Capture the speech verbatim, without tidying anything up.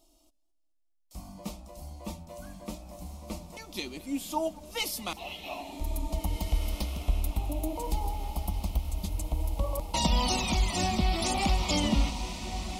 You do if you saw this man.